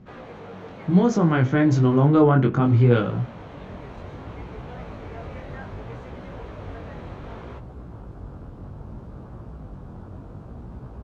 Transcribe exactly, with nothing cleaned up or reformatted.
Most of my friends no longer want to come here.